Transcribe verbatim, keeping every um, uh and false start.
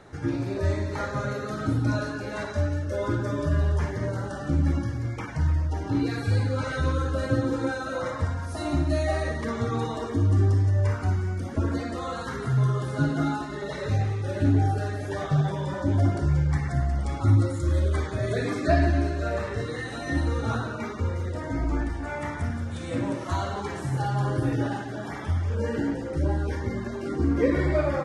Here we go.